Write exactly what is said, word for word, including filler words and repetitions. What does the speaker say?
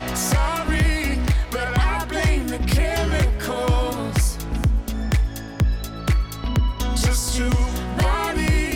Sorry, but I blame the chemicals. Just to